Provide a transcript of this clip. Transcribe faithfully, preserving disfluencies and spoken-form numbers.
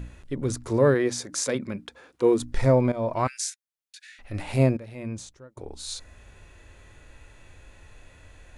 It was glorious excitement, those pell-mell onslaughts and hand-to-hand struggles.